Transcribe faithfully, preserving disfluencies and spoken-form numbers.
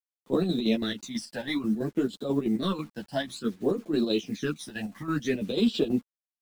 According to the M I T study, when workers go remote, the types of work relationships that encourage innovation